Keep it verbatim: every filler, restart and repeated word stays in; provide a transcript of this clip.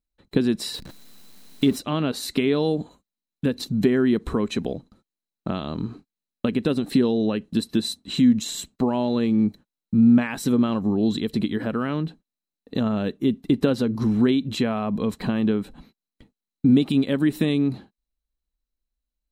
because it's it's on a scale that's very approachable. Um, like it doesn't feel like just this huge, sprawling, massive amount of rules you have to get your head around. Uh, it it does a great job of kind of making everything